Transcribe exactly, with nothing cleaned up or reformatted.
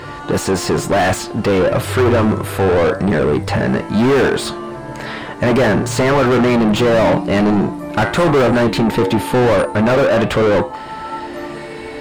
This is his last day of freedom for nearly ten years. And again, Sam would remain in jail, and in October of nineteen fifty-four, another editorial